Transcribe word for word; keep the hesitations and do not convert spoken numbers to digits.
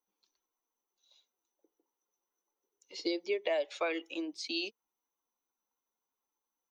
Save the attached file in C.